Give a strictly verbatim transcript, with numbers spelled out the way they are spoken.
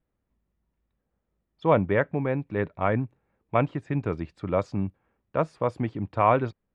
So ein Bergmoment lädt ein, manches hinter sich zu lassen, das, was mich im Tal des